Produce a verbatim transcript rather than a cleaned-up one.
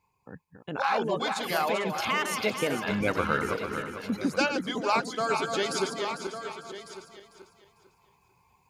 And wow, I look fantastic in them. I've never heard of it. Is that a new Rockstars adjacent?